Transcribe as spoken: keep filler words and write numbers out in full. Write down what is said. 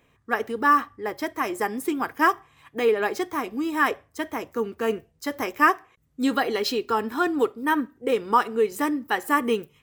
Loại thứ ba là chất thải rắn sinh hoạt khác. Đây là loại chất thải nguy hại, chất thải cồng kềnh, chất thải khác. Như vậy là chỉ còn hơn một năm để mọi người dân và gia đình